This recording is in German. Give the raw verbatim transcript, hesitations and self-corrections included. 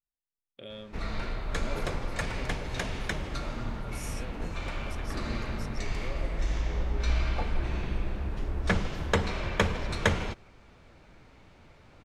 Ähm, was, was sagst du, was ist so